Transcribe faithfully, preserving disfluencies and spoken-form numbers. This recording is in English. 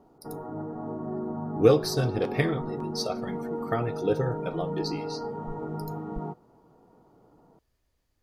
Wilkson had apparently been suffering from chronic liver and lung disease.